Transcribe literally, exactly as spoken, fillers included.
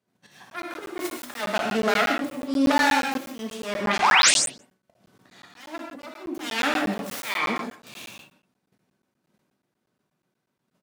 But you love, love to hear my talking. I have broken down the